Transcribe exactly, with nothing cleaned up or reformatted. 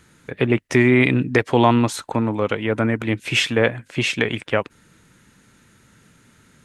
Elektriğin depolanması konuları ya da ne bileyim fişle fişle ilk yap.